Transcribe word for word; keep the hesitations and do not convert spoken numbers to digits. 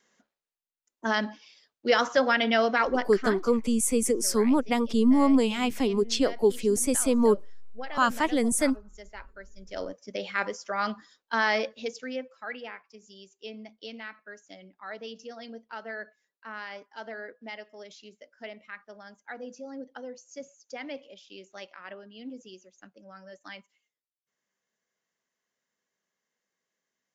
Um, we also want to know about what của tổng công ty xây dựng số một đăng ký mua mười hai phẩy một triệu cổ phiếu C C một. Hòa Phát Lấn Sân. Do they have a strong uh, history of cardiac disease in in that person? Are they dealing with other uh, other medical issues that could impact the lungs? Are they dealing with other systemic issues like autoimmune disease or something along those lines?